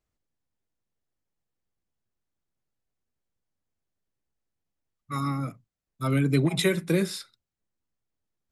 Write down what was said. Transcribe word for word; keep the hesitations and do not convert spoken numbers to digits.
Ah, a ver, The Witcher tres.